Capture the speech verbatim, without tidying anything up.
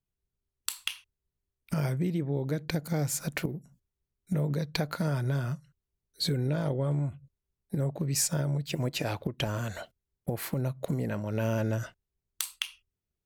abiri bw'ogattako asatu n'ogattako ana zonna awamu n'okubisaamu kimu kyakutaano ofuna kkumi na munaana.